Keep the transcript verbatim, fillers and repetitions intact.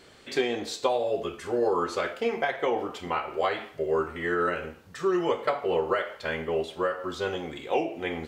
To install the drawers, I came back over to my whiteboard here and drew a couple of rectangles representing the openings